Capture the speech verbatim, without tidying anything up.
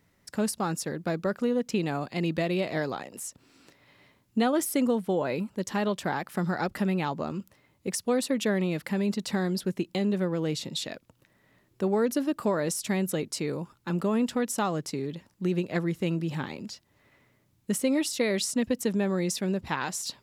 co-sponsored by Berkeley Latino and Iberia Airlines. Nella's single Voy, the title track from her upcoming album, explores her journey of coming to terms with the end of a relationship. The words of the chorus translate to, "I'm going towards solitude, leaving everything behind." The singer shares snippets of memories from the past,